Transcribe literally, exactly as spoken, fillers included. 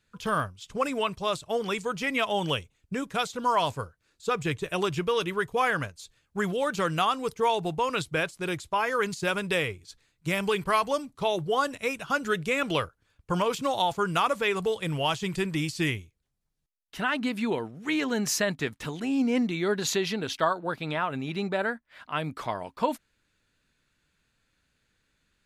Terms, twenty-one plus only, Virginia only. New customer offer. Subject to eligibility requirements. Rewards are non-withdrawable bonus bets that expire in seven days. Gambling problem? Call one eight hundred gambler. Promotional offer not available in Washington, D C Can I give you a real incentive to lean into your decision to start working out and eating better? I'm Carl Kof.